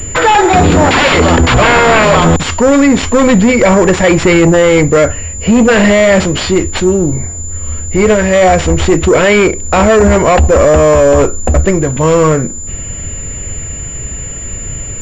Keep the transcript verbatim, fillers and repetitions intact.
Uh, Schooly, Schooly G, I hope that's how you say his name, bro. He done had some shit too. He done had some shit too. I ain't, I heard him off the, uh, I think the Von